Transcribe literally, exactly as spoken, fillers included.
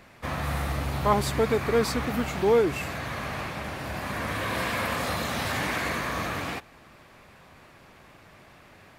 Carro cinquenta e três, cinco vinte e dois.